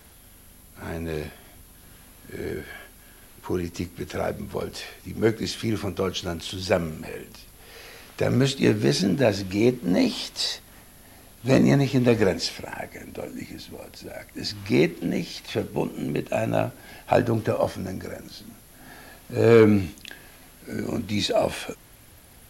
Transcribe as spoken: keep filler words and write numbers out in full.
eine äh, Politik betreiben wollt, die möglichst viel von Deutschland zusammenhält, dann müsst ihr wissen, das geht nicht, wenn ihr nicht in der Grenzfrage ein deutliches Wort sagt. Es geht nicht, verbunden mit einer Haltung der offenen Grenzen. Ähm, und dies auf